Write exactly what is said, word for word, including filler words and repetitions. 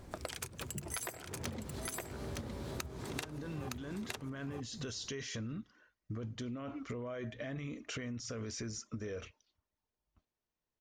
London Midland manage the station but do not provide any train services there.